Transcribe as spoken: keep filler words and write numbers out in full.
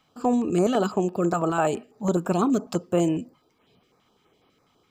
மேலழகும் கொண்டவளாய் ஒரு கிராமத்து பெண்.